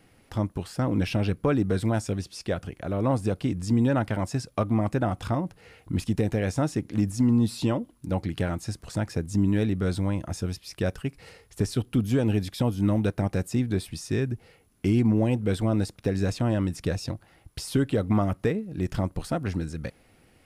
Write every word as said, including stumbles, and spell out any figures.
trente pour cent ou ne changeait pas les besoins en services psychiatriques. Alors là, on se dit, OK, diminuait dans quarante-six, augmentait dans trente. Mais ce qui est intéressant, c'est que les diminutions, donc les quarante-six pour cent que ça diminuait les besoins en services psychiatriques, c'était surtout dû à une réduction du nombre de tentatives de suicide et moins de besoins en hospitalisation et en médication. Puis ceux qui augmentaient, les trente pour cent, puis là, je me disais, bien,